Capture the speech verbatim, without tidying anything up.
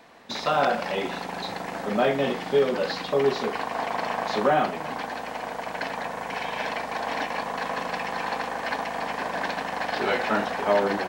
Side agents, the magnetic field that's totally sur surrounding them. So that turns the power.